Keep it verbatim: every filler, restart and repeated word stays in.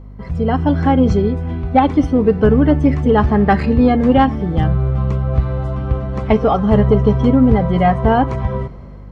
الاختلاف الخارجي يعكس بالضرورة اختلافا داخليا وراثيا، حيث أظهرت الكثير من الدراسات